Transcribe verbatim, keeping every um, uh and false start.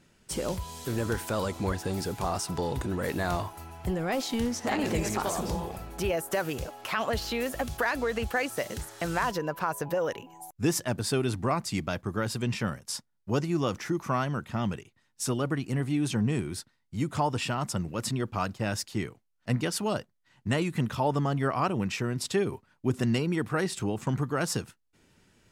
too. I've never felt like more things are possible than right now. In the right shoes, anything's possible. D S W. Countless shoes at brag-worthy prices. Imagine the possibilities. This episode is brought to you by Progressive Insurance. Whether you love true crime or comedy, celebrity interviews or news, you call the shots on what's in your podcast queue. And guess what? Now you can call them on your auto insurance too with the Name Your Price tool from Progressive.